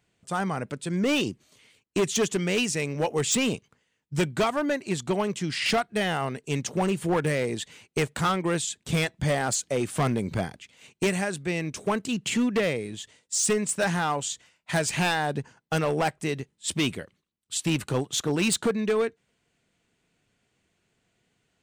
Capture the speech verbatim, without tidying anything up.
time on it. But to me, it's just amazing what we're seeing. The government is going to shut down in twenty-four days if Congress can't pass a funding patch. It has been twenty-two days since the House has had an elected speaker. Steve Scalise couldn't do it.